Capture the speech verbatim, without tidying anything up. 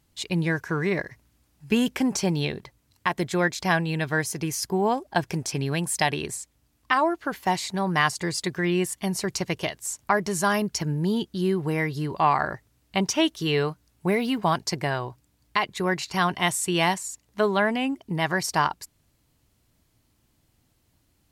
in your career. Be continued at the Georgetown University School of Continuing Studies. Our professional master's degrees and certificates are designed to meet you where you are and take you where you want to go. At Georgetown S C S, the learning never stops.